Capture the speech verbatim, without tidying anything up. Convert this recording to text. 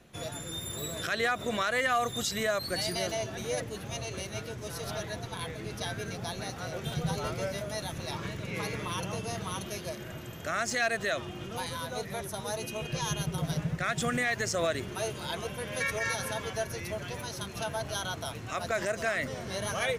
खाली आपको मारे या और कुछ लिया आपका? नहीं, नहीं, नहीं लिए कुछ मैंने लेने की कोशिश कर रहे थे, मैं ऑटो की चाबी निकालने निकालने के जब मैं रख लिया, खाली मारते गए मारते गए। कहाँ से आ रहे थे आप? मैं आमिरपेट सवारी छोड़ के आ रहा था। मैं कहाँ छोड़ने आए थे सवारी? मैं आमिरपेट पे छोड़ के सब इधर से छोड़ के मैं शमशाबाद जा रहा था। आपका घर कहाँ है? मेरा